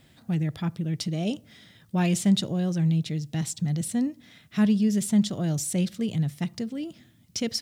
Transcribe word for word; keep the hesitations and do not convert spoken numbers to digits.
why they're popular today, why essential oils are nature's best medicine, how to use essential oils safely and effectively, tips